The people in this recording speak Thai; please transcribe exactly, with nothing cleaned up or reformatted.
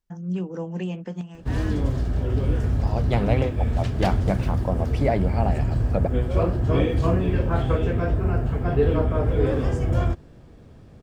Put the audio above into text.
อืมอยู่โรงเรียนเป็นยังไงบ้างอ๋ออย่างแรกเลยผมแบบอยากอยากถามก่อนว่าพี่อายุเท่าไหร่นะครับเผื่อแบบ 네, 저, 저희, 저는 이제 다시 결제까지 끝나 잠깐 내려갔다 왔어요.